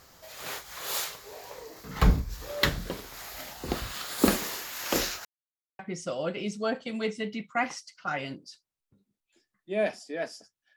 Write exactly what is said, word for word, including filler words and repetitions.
Episode is working with a depressed client. Yes, yes.